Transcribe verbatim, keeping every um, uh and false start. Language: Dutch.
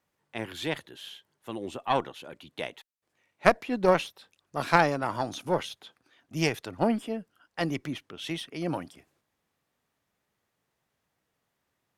en gezegdes van onze ouders uit die tijd. Heb je dorst, dan ga je naar Hans Worst. Die heeft een hondje en die piest precies in je mondje.